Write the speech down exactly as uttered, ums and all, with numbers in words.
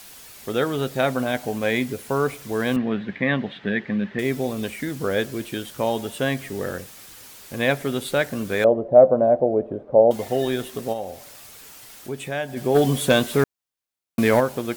For there was a tabernacle made, the first, wherein was the candlestick, and the table, and the shewbread, which is called the sanctuary. And after the second veil, the tabernacle, which is called the holiest of all, which had the golden censer, and the ark of the